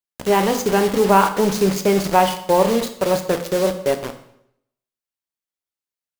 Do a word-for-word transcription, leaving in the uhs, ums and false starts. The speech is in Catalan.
I ara s'hi van trobar uns cinc-cents baix forns per a l'extracció del ferro.